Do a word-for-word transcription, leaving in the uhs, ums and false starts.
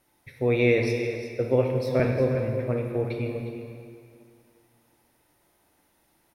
four years. The vault was finally opened in twenty fourteen.